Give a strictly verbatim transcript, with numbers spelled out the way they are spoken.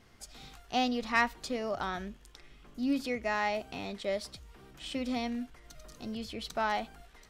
and you'd have to um, use your guy and just shoot him and use your spy.